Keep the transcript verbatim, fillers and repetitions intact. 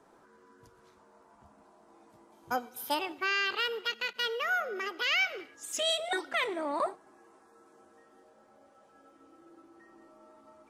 Obserbaran ta ka kano, madam? Sino kano?